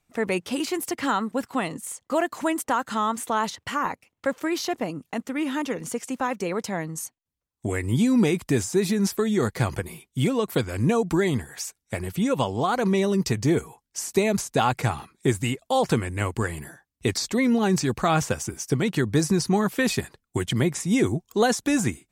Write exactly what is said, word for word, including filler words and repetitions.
for vacations to come with Quince. Go to quince.com slash pack for free shipping and three sixty-five day returns. When you make decisions for your company, you look for the no-brainers. And if you have a lot of mailing to do, Stamps dot com is the ultimate no-brainer. It streamlines your processes to make your business more efficient, which makes you less busy.